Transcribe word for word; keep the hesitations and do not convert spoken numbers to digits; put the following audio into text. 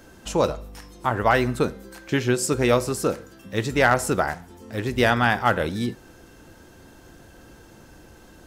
硕的， 二十八英寸，支持 四 K 一四四、H D R 四百、H D M I 二点一。